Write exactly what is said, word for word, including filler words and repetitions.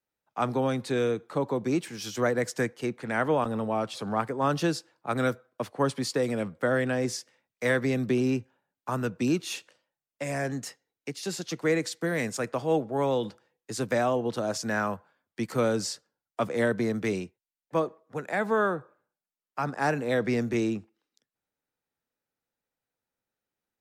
I'm going to Cocoa Beach, which is right next to Cape Canaveral. I'm going to watch some rocket launches. I'm going to, of course, be staying in a very nice Airbnb on the beach. And it's just such a great experience. Like the whole world is available to us now because of Airbnb. But whenever I'm at an Airbnb,